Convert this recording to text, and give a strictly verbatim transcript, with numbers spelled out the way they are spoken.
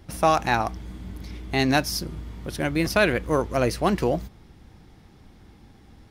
thought out. And that's what's going to be inside of it, or at least one tool.